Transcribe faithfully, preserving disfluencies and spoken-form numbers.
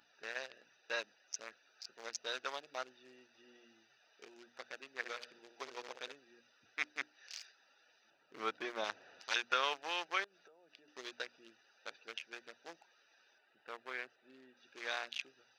É, sério, sério. Você conversa dela e dá uma animada de, de eu ir pra academia. Agora acho que vou correr, vou pra academia. Eu vou treinar. Mas então eu vou, vou então aqui, aproveitar que acho que vai chover daqui a pouco. Então eu vou antes de, de pegar a chuva.